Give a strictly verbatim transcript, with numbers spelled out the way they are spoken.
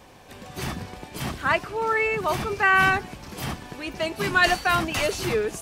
Hi, Corey. Welcome back. We think we might have found the issues.